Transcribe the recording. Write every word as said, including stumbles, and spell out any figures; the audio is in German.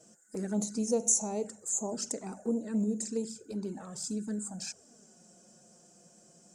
Während dieser Zeit forschte er unermüdlich in den Archiven von